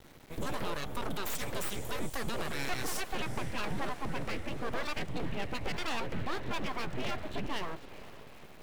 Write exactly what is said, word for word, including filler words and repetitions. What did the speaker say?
Valore por doscientos cincuenta dólares. Para empacar solo con setenta y cinco dólares, limpieza general, dos radiografías chequeos.